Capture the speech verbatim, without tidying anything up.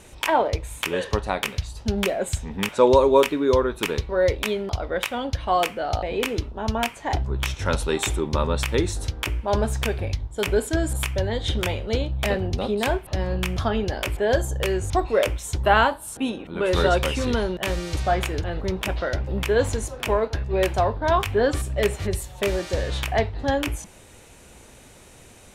Alex. Today's protagonist. Yes. Mm-hmm. So what, what did we order today? We're in a restaurant called the 北里妈妈菜, which translates to Mama's Taste. Mama's Cooking. So this is spinach mainly, and nuts. peanuts and pine nuts. This is pork ribs. That's beef with uh, cumin and spices and green pepper. This is pork with sauerkraut. This is his favorite dish. Eggplants.